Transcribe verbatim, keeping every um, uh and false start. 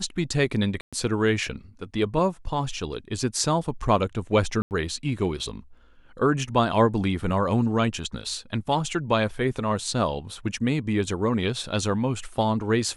must be taken into consideration that the above postulate is itself a product of Western race egoism, urged by our belief in our own righteousness and fostered by a faith in ourselves which may be as erroneous as our most fond race